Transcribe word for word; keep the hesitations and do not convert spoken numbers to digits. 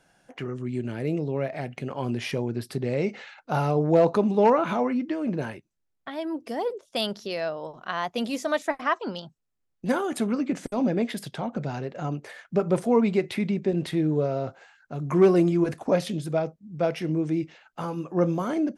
of Reuniting, Laura Adkin, on the show with us today. Uh, welcome, Laura. How are you doing tonight? I'm good, thank you. Uh, thank you so much for having me. No, it's a really good film. I'm anxious to talk about it. Um, but before we get too deep into uh, uh, grilling you with questions about, about your movie, um, remind the